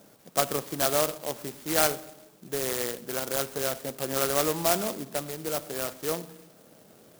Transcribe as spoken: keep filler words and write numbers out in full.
patrocinador oficial de, de la Real Federación Española de Balonmano y también de la Federación